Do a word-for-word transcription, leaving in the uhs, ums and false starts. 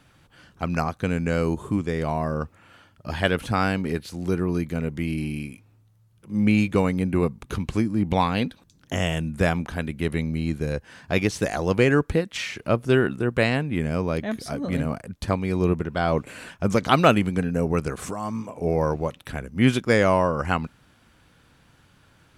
I'm not going to know who they are ahead of time. It's literally going to be me going into it completely blind and them kind of giving me the, I guess, the elevator pitch of their, their band, you know, like, uh, you know, tell me a little bit about, like, I'm not even going to know where they're from or what kind of music they are or how many.